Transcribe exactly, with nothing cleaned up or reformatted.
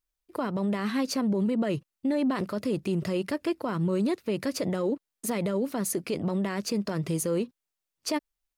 Kết quả bóng đá hai trăm bốn mươi bảy, nơi bạn có thể tìm thấy các kết quả mới nhất về các trận đấu, giải đấu và sự kiện bóng đá trên toàn thế giới.